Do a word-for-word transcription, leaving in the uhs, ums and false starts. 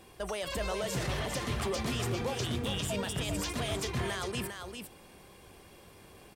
The way of demolition, attempting to appease the roadie. See my stance is planned, and now leave, now leave.